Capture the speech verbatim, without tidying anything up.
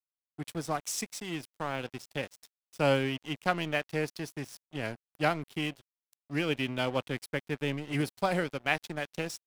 which was like six years prior to this test. So he'd come in that test, just this, you know, young kid, really didn't know what to expect of him. He was player of the match in that test.